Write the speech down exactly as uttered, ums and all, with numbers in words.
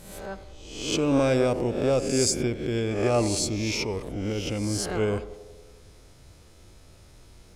Cel mai apropiat este pe dealul Sânișor, cum mergem înspre